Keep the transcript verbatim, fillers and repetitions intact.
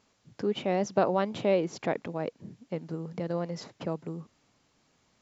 two chairs but one chair is striped white and blue the other one is pure blue